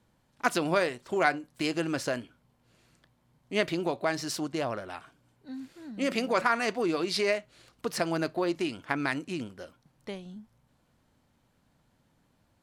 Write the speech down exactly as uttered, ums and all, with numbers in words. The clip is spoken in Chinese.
啊，怎么会突然跌个那么深？因为苹果官司输掉了啦。嗯哼，因为苹果它内部有一些不成文的规定，还蛮硬的。对。